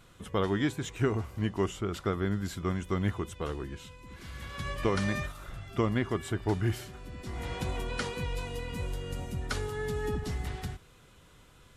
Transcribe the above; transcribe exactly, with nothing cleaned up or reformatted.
της παραγωγής της και ο Νίκος Σκλαβενίδης συντονίζει τον ήχο της παραγωγής. Τον, τον ήχο της εκπομπής.